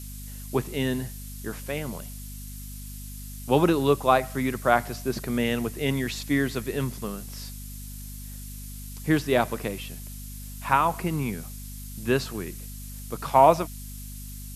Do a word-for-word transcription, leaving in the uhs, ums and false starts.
within your family? What would it look like for you to practice this command within your spheres of influence? Here's the application. How can you, this week, because of